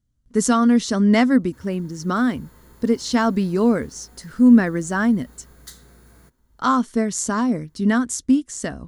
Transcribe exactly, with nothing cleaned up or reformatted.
This honor shall never be claimed as mine, but it shall be yours, to whom I resign it." "Ah, fair sire, do not speak so.